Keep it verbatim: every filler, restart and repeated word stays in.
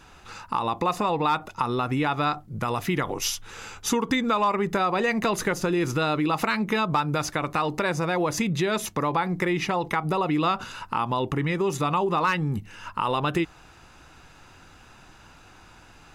a la plaça del Blat en la diada de la Fira-Gos. Sortint de l'òrbita avellenca, els castellers de Vilafranca van descartar el tres a deu a Sitges, però van créixer al cap de la vila amb el primer dos de nou de l'any. A la mateixa